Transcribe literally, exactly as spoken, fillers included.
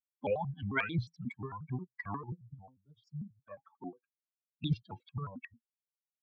Born and raised in Toronto, Toronto, Northwestern Vancouver, east of Toronto.